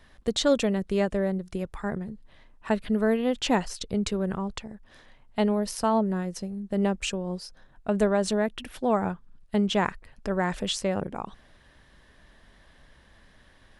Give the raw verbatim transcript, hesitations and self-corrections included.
The children at the other end of the apartment had converted a chest into an altar, and were solemnizing the nuptials of the resurrected Flora and Jack, the raffish sailor doll.